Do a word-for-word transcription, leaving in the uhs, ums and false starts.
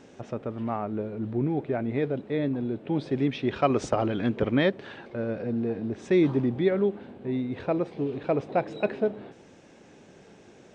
خاصة مع البنوك. يعني هذا الآن التونسي اللي يمشي يخلص على الانترنت، السيد اللي يبيع له يخلص له يخلص تاكس أكثر